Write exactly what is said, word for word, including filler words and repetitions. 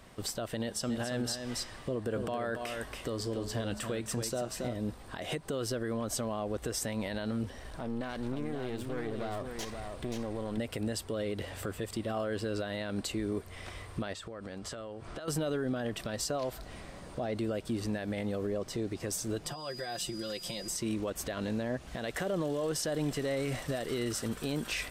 of stuff in it sometimes, sometimes a little bit of bark, of bark those little kind of twigs and stuff, and, stuff. and I hit those every once in a while with this thing, and I'm I'm not nearly I'm not as worried about, worried about doing a little nick in this blade for fifty dollars as I am to my Swordman. So that was another reminder to myself why I do like using that manual reel too, because the taller grass you really can't see what's down in there. And I cut on the lowest setting today, that is an inch,